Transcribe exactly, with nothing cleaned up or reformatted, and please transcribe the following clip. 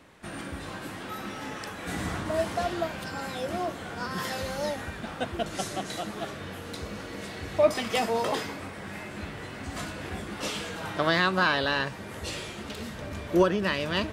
ไม่ต้องมาถ่ายรูปตายเลยโคตรเป็นเจ้าโหทำไมห้ามถ่ายล่ะกลัวที่ไหนไหม